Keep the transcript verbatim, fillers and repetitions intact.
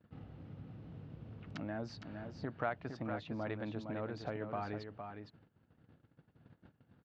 And as, and as you're practicing this, you might even just notice how your body's